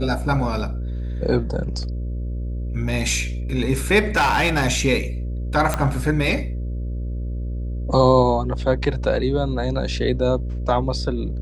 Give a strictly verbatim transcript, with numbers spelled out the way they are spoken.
الافلام ولا لا؟ ابدأ انت. ماشي، الافيه بتاع اين اشيائي تعرف كان في فيلم ايه؟ اه انا فاكر تقريبا اين اشياء ده بتاع ممثل